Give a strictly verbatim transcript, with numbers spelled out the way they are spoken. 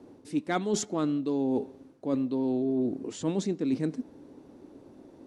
identificamos cuando, cuando somos inteligentes?